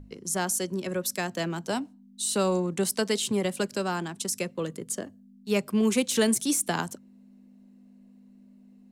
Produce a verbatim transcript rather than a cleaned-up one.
zásadní evropská témata jsou dostatečně reflektována v české politice? Jak může členský stát